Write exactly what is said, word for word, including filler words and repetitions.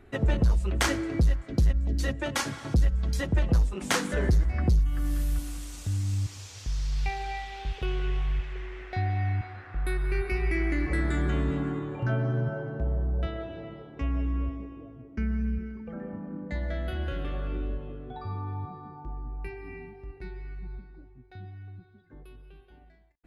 Dipping auf dem Dipping, dipping, dipping, dipping, dipping auf dem Scissor.